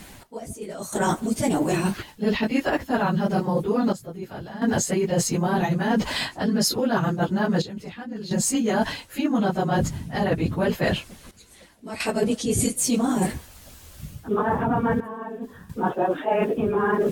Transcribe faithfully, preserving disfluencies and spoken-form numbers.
وأسئلة أخرى متنوعة. للحديث أكثر عن هذا الموضوع نستضيف الآن السيدة سيمار عماد المسؤولة عن برنامج امتحان الجنسية في منظمة Arabic Welfare. مرحبا بك ست سيمار. مرحبا منال، مساء الخير إيمان.